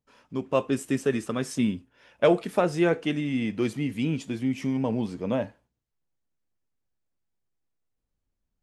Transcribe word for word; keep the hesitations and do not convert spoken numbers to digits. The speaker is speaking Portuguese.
no papo existencialista, mas sim. É o que fazia aquele dois mil e vinte, dois mil e vinte e um uma música, não é?